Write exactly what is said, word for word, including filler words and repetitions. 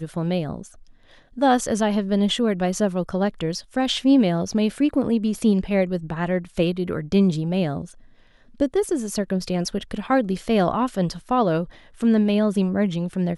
beautiful males. Thus, as I have been assured by several collectors, fresh females may frequently be seen paired with battered, faded, or dingy males. But this is a circumstance which could hardly fail often to follow from the males emerging from their